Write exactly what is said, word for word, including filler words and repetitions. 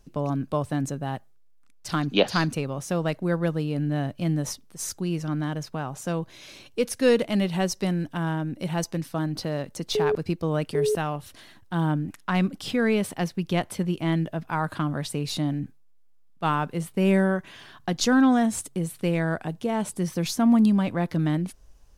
people on both ends of that time yes. timetable. So like we're really in the in the, the squeeze on that as well. So it's good, and it has been um, it has been fun to to chat with people like yourself. Um, I'm curious as we get to the end of our conversation, Bob, is there a journalist? Is there a guest? Is there someone you might recommend?